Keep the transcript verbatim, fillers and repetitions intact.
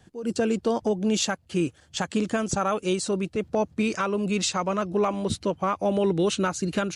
পরিচালিত অগ্নিসাক্ষী। শাকিল খান ছাড়াও এই ছবিতে পপি, আলমগীর, শাবানা, গোলাম মুস্তফা, অমল বোস, নাসির খান